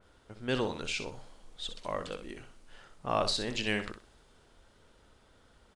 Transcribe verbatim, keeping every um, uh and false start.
middle initial, so R W. Uh, so engineering